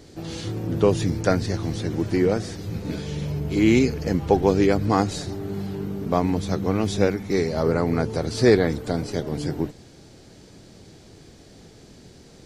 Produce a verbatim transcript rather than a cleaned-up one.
Dos instancias consecutivas y en pocos días más vamos a conocer que habrá una tercera instancia consecutiva.